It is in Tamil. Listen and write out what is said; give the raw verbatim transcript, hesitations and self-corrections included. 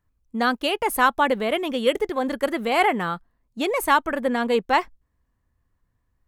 நான் கேட்ட சாப்பாடு வேற, நீங்க எடுத்துட்டு வந்திருக்கறது வேறண்ணா. என்ன சாப்பிடறது நாங்க இப்ப?